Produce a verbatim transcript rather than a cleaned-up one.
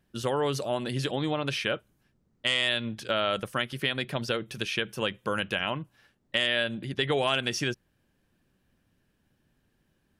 Zoro's on the, he's the only one on the ship, and uh, the Frankie family comes out to the ship to like burn it down, and he, they go on and they see this